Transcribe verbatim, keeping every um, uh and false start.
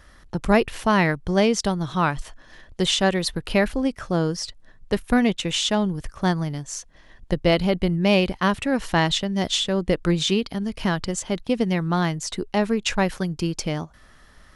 A bright fire blazed on the hearth. The shutters were carefully closed. The furniture shone with cleanliness. The bed had been made after a fashion that showed that Brigitte and the Countess had given their minds to every trifling detail.